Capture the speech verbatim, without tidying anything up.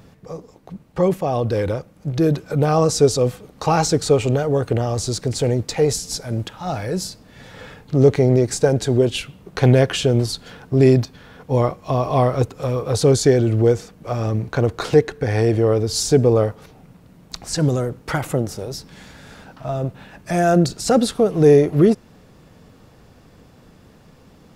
profile data, did analysis of classic social network analysis concerning tastes and ties, looking the extent to which connections lead or uh, are uh, associated with um, kind of clique behavior or the similar, similar preferences. Um, and subsequently, re